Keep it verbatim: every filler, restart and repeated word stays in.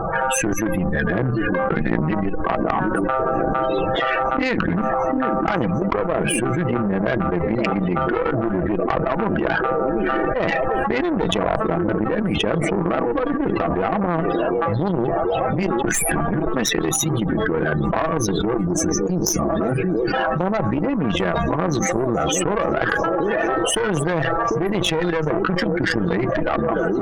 sözü dinlenen önemli bir adamdı. Bir gün, hani bu kadar sözü dinlenen ve bilgili, görgülü bir adamım ya, eh, benim de cevaplarını bilemeyeceğim sorular olabilir tabii ama bunu bir üstünlük meselesi gibi gören bazı görgüsüz insanlar bana bilemeyeceğim bazı sorular sorarak sözde beni çevreme küçük düşürmeyi planladı.